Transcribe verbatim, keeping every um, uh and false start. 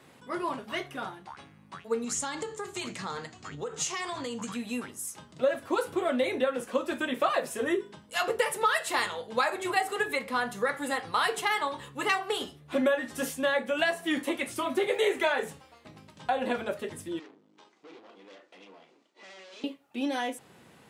We're going to VidCon. When you signed up for VidCon, what channel name did you use? Well, I of course put our name down as Culture thirty-five, silly. Yeah, but that's my channel. Why would you guys go to VidCon to represent my channel without me? I managed to snag the last few tickets, so I'm taking these guys. I didn't have enough tickets for you. We didn't want you there anyway. Hey, be nice.